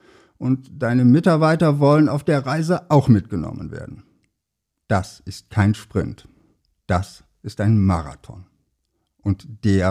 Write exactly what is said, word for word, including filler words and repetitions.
und deine Mitarbeiter wollen auf der Reise auch mitgenommen werden. Das ist kein Sprint. Das ist ein Marathon. Und der